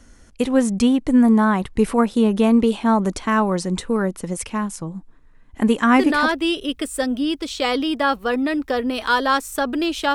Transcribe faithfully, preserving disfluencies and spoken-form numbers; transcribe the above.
It was deep in the night before he again beheld the towers and turrets of his castle, and the ivy नां दी इक संगीत शैली दा वर्णन करने आह्ला सभनें शा